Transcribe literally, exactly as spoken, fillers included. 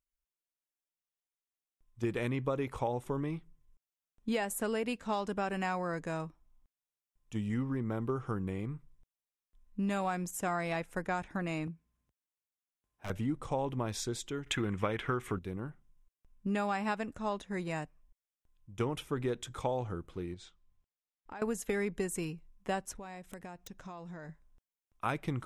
Did anybody call for me? Yes, a lady called about an hour ago. Do you remember her name? No, I'm sorry, I forgot her name. Have you called my sister to invite her for dinner? No, I haven't called her yet. Don't forget to call her, please. I was very busy. That's why I forgot to call her. I can